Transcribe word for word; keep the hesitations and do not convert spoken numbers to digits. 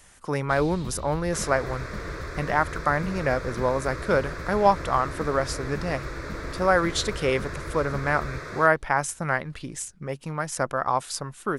Luckily, my wound was only a slight one, and after binding it up as well as I could, I walked on for the rest of the day, till I reached a cave at the foot of a mountain, where I passed the night in peace, making my supper off some fruit